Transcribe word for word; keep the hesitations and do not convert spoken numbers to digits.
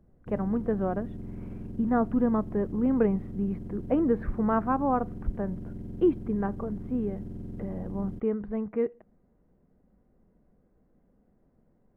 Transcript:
que eram muitas horas, e na altura, malta, lembrem-se disto, ainda se fumava a bordo, portanto, isto ainda acontecia. Uh, bons tempos em que